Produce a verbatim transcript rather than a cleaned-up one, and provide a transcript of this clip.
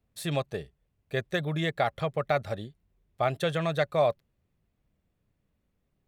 ଶ୍ରୀମତେ କେତେଗୁଡ଼ିଏ କାଠପଟା ଧରି, ପାଞ୍ଚଜଣଯାକ